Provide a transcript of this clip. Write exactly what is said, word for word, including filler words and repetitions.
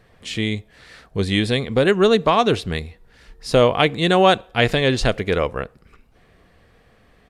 she was using, but it really bothers me. So I, you know what? I think I just have to get over it.